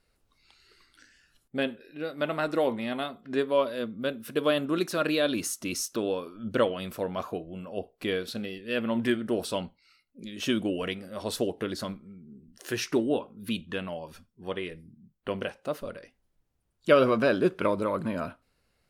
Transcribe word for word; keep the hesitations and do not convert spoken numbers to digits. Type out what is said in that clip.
Men, men de här dragningarna, det var, men, för det var ändå liksom realistiskt och bra information. Och så ni, även om du då som tjugoåring har svårt att liksom förstå vidden av vad det är de berättar för dig. Ja, det var väldigt bra dragningar.